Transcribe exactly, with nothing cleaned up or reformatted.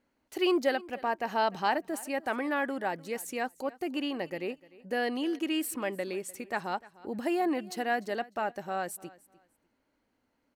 थ्रिन् जलप्रपातः भारतस्य तमिळुनाडु राज्यस्य कोत्तगिरि नगरे द नीलगिरिस् मण्डले स्थितः उभयनिर्झर जलपातः अस्ति।